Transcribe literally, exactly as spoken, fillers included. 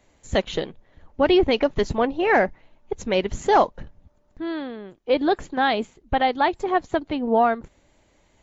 section. What do you think of this one here? It's made of silk. Hmm, it looks nice, but I'd like to have something warm